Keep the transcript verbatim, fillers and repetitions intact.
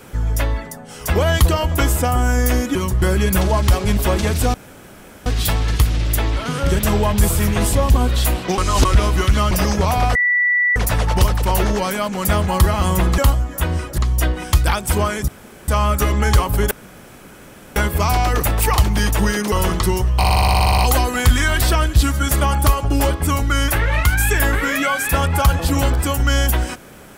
Wake up beside you, girl, you know I'm longing for your touch. You know I'm missing you so much. Oh no, I love you, none you are. But for who I am when I'm around you, that's why it's hard when me off it far from the queen round to our relationship is not a boat to me. Serious, not a joke to me.